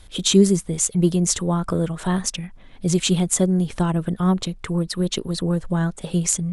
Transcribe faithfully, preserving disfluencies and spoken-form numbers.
She chooses this and begins to walk a little faster, as if she had suddenly thought of an object towards which it was worthwhile to hasten.